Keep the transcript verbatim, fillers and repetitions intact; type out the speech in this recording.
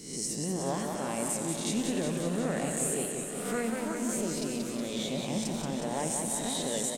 Authorized with Jupiter Brewer X C. For important safety information and to find a licensed specialist,